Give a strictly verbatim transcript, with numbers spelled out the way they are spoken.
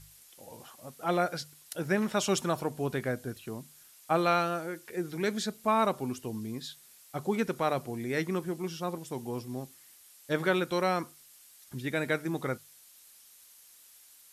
Αλλά δεν θα σώσει την ανθρωπότητα ή κάτι τέτοιο. Αλλά δουλεύει σε πάρα πολλούς τομείς. Ακούγεται πάρα πολύ. Έγινε ο πιο πλούσιος άνθρωπος στον κόσμο. Έβγαλε τώρα. Βγήκανε κάτι δημοκρατία.